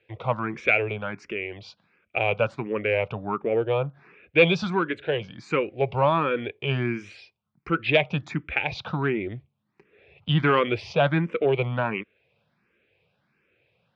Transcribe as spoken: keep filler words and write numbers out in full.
I'm covering Saturday night's games. Uh, that's the one day I have to work while we're gone. Then this is where it gets crazy. So LeBron is projected to pass Kareem either on the seventh or the ninth.